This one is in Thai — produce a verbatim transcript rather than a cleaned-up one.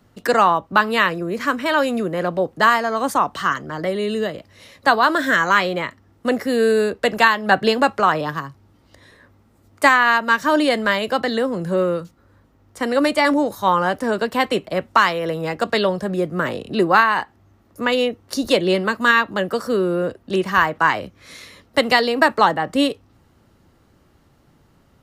กรอบบางอย่างอยู่ที่ทำให้เรายังอยู่ในระบบได้แล้วเราก็สอบผ่านมาได้เรื่อยๆแต่ว่ามหาลัยเนี่ยมันคือเป็นการแบบเลี้ยงแบบปล่อยอะค่ะจะมาเข้าเรียนไหมก็เป็นเรื่องของเธอฉันก็ไม่แจ้งผู้ปกครองแล้วเธอก็แค่ติด F ไปอะไรเงี้ยก็ไปลงทะเบียนใหม่หรือว่าไม่ขี้เกียจเรียนมากๆมันก็คือรีไทร์ไปเป็นการเลี้ยงแบบปล่อยแบบที่